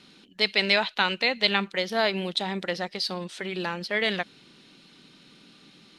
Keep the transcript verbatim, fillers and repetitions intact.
Depende bastante de la empresa. Hay muchas empresas que son freelancer en la